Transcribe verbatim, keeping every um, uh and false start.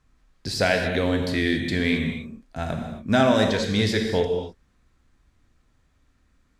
decided to go into doing um, not only just music full